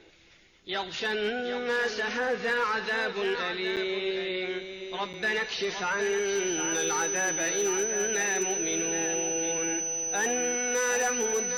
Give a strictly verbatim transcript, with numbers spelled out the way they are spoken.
يغشى الناس هذا عذاب أليم ربنا اكشف عنا العذاب إنا مؤمنون أنى لهم